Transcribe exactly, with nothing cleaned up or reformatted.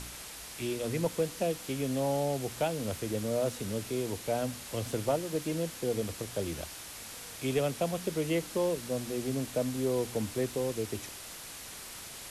Y nos dimos cuenta que ellos no buscaban una feria nueva, sino que buscaban conservar lo que tienen, pero de mejor calidad. Y levantamos este proyecto donde viene un cambio completo de techo.